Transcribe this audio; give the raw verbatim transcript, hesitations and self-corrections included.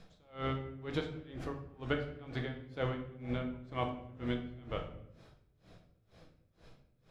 So we're just waiting for all the bits to come together so we can um, sum up implement December.